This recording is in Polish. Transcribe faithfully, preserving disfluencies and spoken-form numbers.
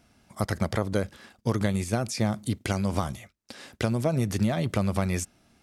a tak naprawdę organizacja i planowanie. Planowanie dnia i planowanie